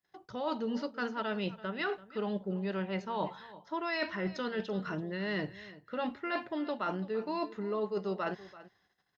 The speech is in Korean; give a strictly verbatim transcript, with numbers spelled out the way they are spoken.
더 능숙한 사람이 있다면 그런 공유를 해서 서로의 발전을 좀 갖는 그런 플랫폼도 만들고 블로그도